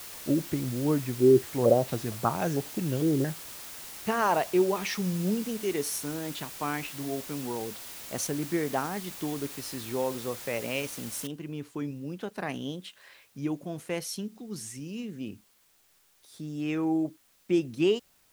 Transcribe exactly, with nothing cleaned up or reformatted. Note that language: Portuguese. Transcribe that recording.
open world, vou explorar, fazer base, acho que não, né? Cara, eu acho muito interessante a parte do open world. Essa liberdade toda que esses jogos oferecem sempre me foi muito atraente e eu confesso, inclusive, que eu peguei